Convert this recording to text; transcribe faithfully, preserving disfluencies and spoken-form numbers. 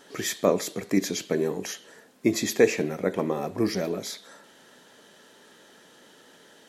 Els principals partits espanyols insisteixen a reclamar a Brussel·les